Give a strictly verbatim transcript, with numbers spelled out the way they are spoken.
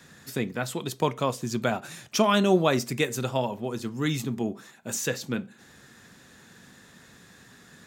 thing. That's what this podcast is about. Trying always to get to the heart of what is a reasonable assessment